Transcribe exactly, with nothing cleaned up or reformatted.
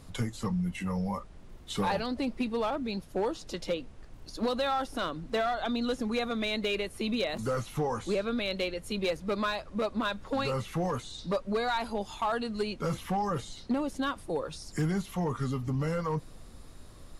take something that you don't want. So I don't think people are being forced to take. Well, there are some. There are. I mean, listen, we have a mandate at C B S. That's forced. We have a mandate at C B S. But my, but my point. That's forced. But where I wholeheartedly. That's forced. No, it's not forced. It is forced because if the man on